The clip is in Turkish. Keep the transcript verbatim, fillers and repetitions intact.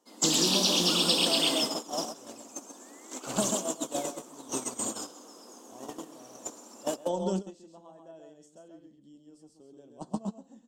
on dört yaşında hala Reynisler gibi giyiniyorsa söylerim ama